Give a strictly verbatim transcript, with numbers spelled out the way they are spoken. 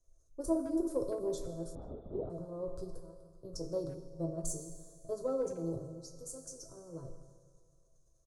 With our beautiful English butterfly, the admiral, peacock, and ancient lady, Vanessa, as well as many others, the sexes are alike.